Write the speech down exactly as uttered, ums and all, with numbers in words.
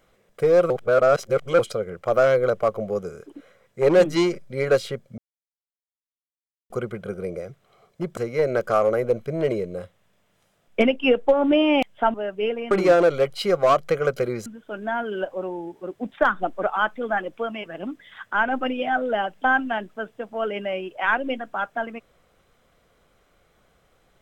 தேர்தல் பதாகைகளை பார்க்கும்போது எனர்ஜி லீடர்ஷிப் குறிப்பிட்டிருக்கிறீங்க. இப்ப செய்ய என்ன காரணம், இதன் பின்னணி என்ன? எனக்கு எப்பவுமே வேலையான லட்சிய வார்த்தைகளை தெரிவித்து சொன்னால் ஒரு ஒரு உற்சாகம், ஒரு ஆற்றல் தான் எப்பவுமே வரும். ஆனபடியால் தான் நான் ஃபர்ஸ்ட் ஆஃப் ஆல் என்னை யாரும் என்ன பார்த்தாலுமே